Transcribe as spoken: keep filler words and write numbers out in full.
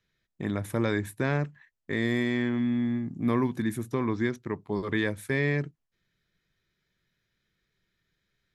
en la sala de estar. Em, no lo utilizas todos los días, pero podría ser.